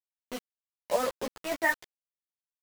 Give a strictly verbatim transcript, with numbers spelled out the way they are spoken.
और उसके साथ